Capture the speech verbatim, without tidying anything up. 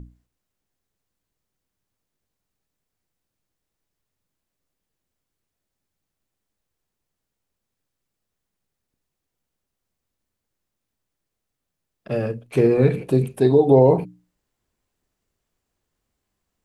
É, porque tem que ter gogó.